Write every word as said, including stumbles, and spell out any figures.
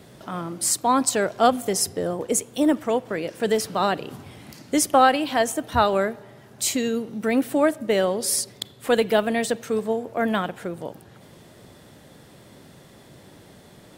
um, sponsor of this bill is inappropriate for this body. This body has the power to bring forth bills for the governor's approval or not approval.